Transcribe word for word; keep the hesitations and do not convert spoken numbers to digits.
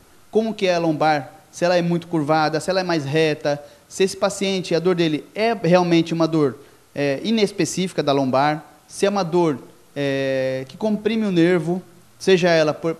Como que é a lombar? Se ela é muito curvada, se ela é mais reta, se esse paciente, a dor dele é realmente uma dor é, inespecífica da lombar, se é uma dor é, que comprime o nervo, seja ela por